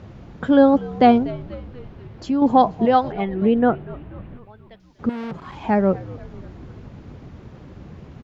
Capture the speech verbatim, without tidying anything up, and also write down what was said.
Cleo Tang, Chew Hock Leong, and Renard Montague Harrod.